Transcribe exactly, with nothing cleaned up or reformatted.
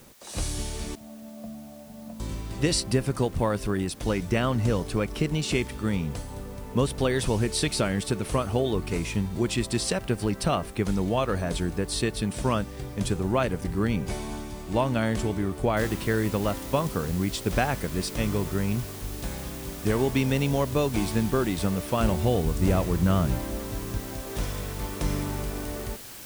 This difficult par three is played downhill to a kidney-shaped green. Most players will hit six irons to the front hole location, which is deceptively tough given the water hazard that sits in front and to the right of the green. Long irons will be required to carry the left bunker and reach the back of this angled green. There will be many more bogeys than birdies on the final hole of the outward nine.